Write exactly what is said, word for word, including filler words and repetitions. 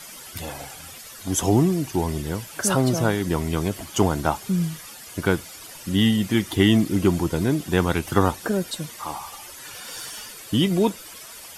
예, 무서운 조항이네요. 그렇죠. 상사의 명령에 복종한다. 음. 그러니까 니들 개인 의견보다는 내 말을 들어라. 그렇죠. 아, 이 뭐